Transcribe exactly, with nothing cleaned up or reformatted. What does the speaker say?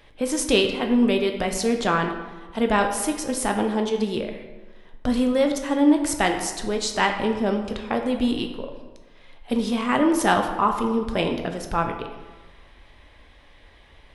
His estate had been rated by Sir John at about six or seven hundred a year, but he lived at an expense to which that income could hardly be equal, and he had himself often complained of his poverty.